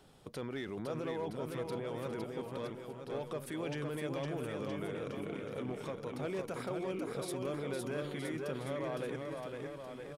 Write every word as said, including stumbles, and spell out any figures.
وتمرير. وماذا لو أوقف نتنياهو هذه الخطة ووقف في وجه من يدعمون هذا المخطط؟ هل يتحول السودان إلى داخلي تنهار عليه؟